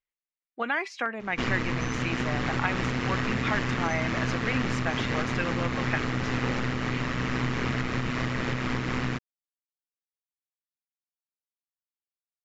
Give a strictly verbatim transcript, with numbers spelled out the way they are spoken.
When I started my caregiving season, I was working part-time as a reading specialist at a local Catholic school.